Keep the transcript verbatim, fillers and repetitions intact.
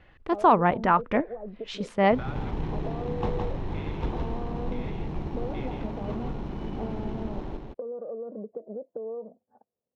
"That's all right, doctor," she said. Ulur-ulur dikit gitu.